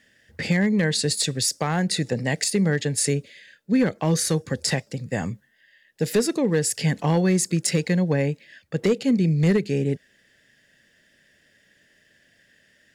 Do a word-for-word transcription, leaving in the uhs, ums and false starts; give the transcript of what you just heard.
Preparing nurses to respond to the next emergency, we are also protecting them. The physical risks can't always be taken away, but they can be mitigated